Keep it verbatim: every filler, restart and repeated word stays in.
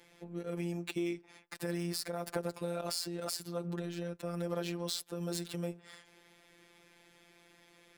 výjimky, který zkrátka takhle asi, asi to tak bude, že ta nevraživost mezi těmi